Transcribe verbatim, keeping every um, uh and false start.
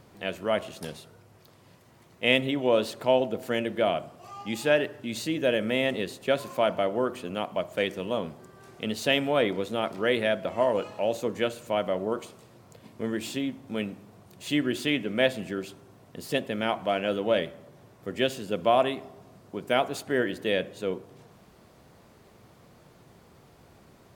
as righteousness. And he was called the friend of God. You said it, you see that a man is justified by works and not by faith alone. In the same way, was not Rahab the harlot also justified by works when received when she received the messengers and sent them out by another way? For just as the body without the spirit is dead, so